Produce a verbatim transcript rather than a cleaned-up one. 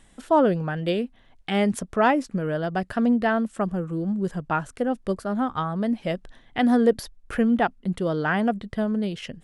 the following Monday, Anne surprised Marilla by coming down from her room with her basket of books on her arm and hip and her lips primed up into a line of determination.